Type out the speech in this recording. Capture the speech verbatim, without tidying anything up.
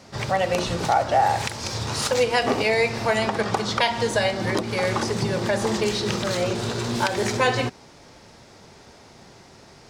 renovation project. So we have Eric Hornan from Hitchcock Design Group here to do a presentation tonight. Uh, this project